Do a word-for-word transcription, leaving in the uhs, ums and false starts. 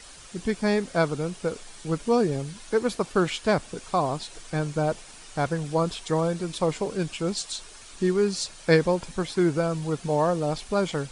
It became evident that with William it was the first step that cost, and that, having once joined in social interests, he was able to pursue them with more or less pleasure.